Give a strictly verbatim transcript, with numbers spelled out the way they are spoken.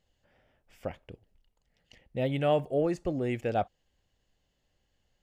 fractal. Now, you know, I've always believed that our